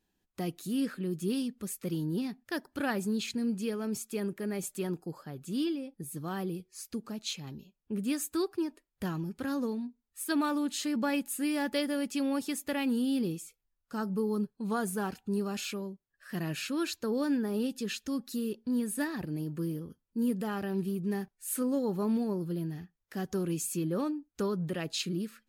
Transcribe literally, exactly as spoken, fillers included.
Таких людей по старине, как праздничным делом стенка на стенку ходили, звали стукачами. Где стукнет, там и пролом. Самолучшие бойцы от этого Тимохи сторонились, как бы он в азарт не вошел. Хорошо, что он на эти штуки незарный был. Недаром, видно, слово молвлено: который силен, тот драчлив